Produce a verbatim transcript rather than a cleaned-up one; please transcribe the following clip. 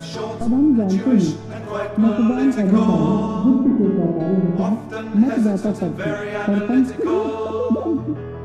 अब हम जानते हैं मतदान अधिकारी बुद्ध के द्वारा मतदाता सबसे सरपंच